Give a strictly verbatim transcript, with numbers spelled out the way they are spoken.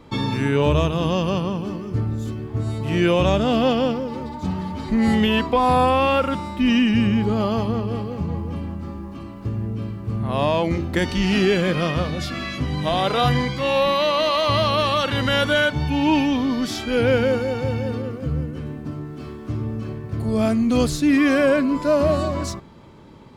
Llorarás, llorarás mi partida, aunque quieras arrancarme de tu ser. Cuando sientas